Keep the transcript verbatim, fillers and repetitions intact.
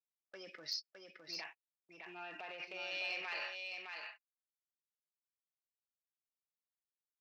Oye, pues, oye, pues, mira, mira, no me parece, no me parece mal. mal.